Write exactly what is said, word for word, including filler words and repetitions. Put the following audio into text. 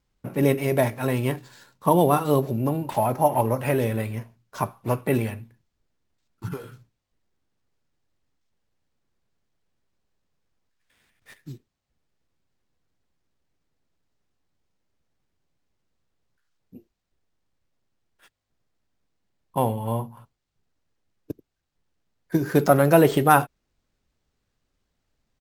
ไปเรียน เอ แบค อะไรเงี้ยเขาบอกว่าเออผมต้องขอให้พ่อออกรถให้เลยอะไรเงี้ยขับรถไปเรียนอ๋อคือคือตอนนั้นก็เลยคิดว่า